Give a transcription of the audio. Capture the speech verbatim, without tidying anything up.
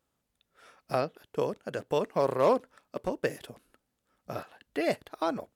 Al tón ad apon horon, apo beton. Al det ano.